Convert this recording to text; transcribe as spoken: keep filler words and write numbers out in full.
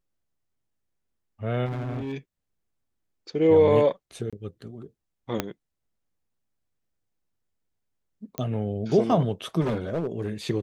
へえ。ええ、それいや、めっは、ちゃよかった、これ。はい。あの、ご飯その、も作るはい。んだよ、俺、仕事